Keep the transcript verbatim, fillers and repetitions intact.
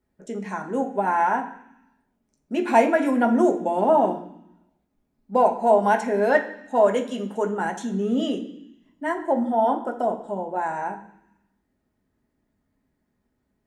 จึงถามลูกว่ามีไผมาอยู่นำลูกบ่บอกพ่อมาเถิดพ่อได้กินคนหมาที่นี้นางผมหอมก็ตอบพ่อว่า